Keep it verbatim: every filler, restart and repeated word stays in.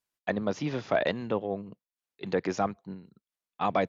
eine massive Veränderung in der gesamten Arbeit